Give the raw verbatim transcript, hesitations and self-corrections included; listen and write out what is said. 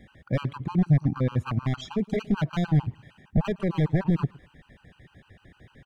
του επόμενου θαυμάσιο και έχει να κάνει με την